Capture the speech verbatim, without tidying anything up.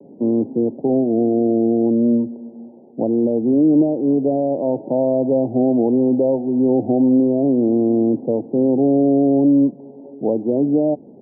ينفقون والذين إذا أصابهم البغي هم ينتصرون وجزاء